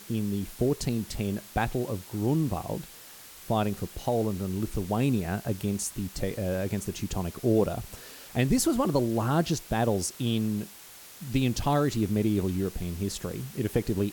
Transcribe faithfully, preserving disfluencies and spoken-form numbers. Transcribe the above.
in the fourteen ten Battle of Grunwald, fighting for Poland and Lithuania against the te- uh, against the Teutonic Order. And this was one of the largest battles in the entirety of medieval European history. It effectively